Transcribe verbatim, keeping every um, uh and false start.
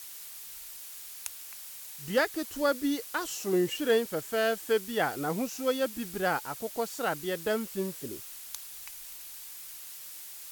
Dua ketewa bi asono nhwiren fefeefe bi a na hosuo ya bibira akokɔ srade da mfimfini.